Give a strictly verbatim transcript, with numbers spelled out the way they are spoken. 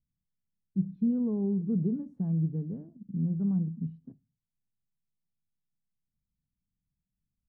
İki yıl oldu değil mi sen gideli? Ne zaman gitmiştin?